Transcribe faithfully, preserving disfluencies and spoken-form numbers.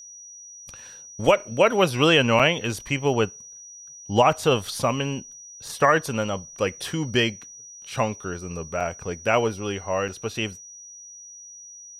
What what was really annoying is people with lots of summon starts and then a, like two big chunkers in the back. Like that was really hard, especially if